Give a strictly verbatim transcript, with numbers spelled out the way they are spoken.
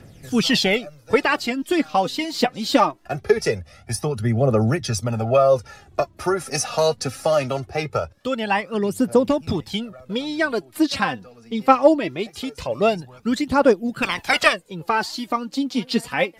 父是谁？回答前最好先想一想。And Putin is thought to be one of the richest men in the world, but proof is hard to find on paper. 多年来，俄罗斯总统普丁谜一样的资产引发欧美媒体讨论。如今他对乌克兰开战，引发西方经济制裁，